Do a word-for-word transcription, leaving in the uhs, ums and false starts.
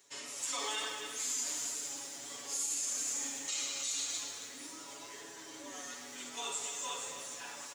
Close, close.